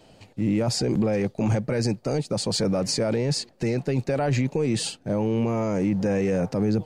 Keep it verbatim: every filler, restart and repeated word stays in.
E a Assembleia, como representante da sociedade cearense, tenta interagir com isso. É uma ideia, talvez a